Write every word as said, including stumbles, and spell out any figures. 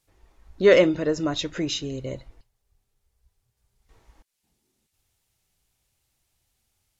Your input is much appreciated.